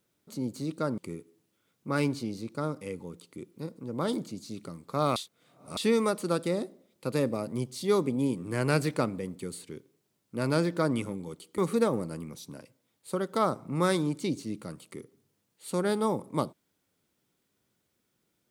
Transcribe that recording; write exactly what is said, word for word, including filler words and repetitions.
いちにちいちじかん聞く、毎日いちじかん英語を聞く、ね、じゃあ毎日いちじかんか、週末だけ例えば日曜日にななじかん勉強する、ななじかん日本語を聞く、普段は何もしない、それか毎日いちじかん聞く、それのまあ